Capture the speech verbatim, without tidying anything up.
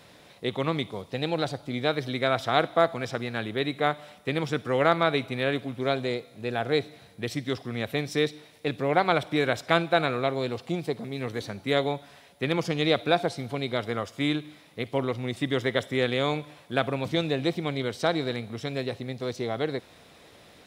Económico. Tenemos las actividades ligadas a ARPA, con esa Bienal Ibérica, tenemos el programa de itinerario cultural de, de la red de sitios cluniacenses, el programa Las Piedras Cantan a lo largo de los quince caminos de Santiago, tenemos, señoría, plazas sinfónicas de la Hostil eh, por los municipios de Castilla y León, la promoción del décimo aniversario de la inclusión del yacimiento de Siega Verde.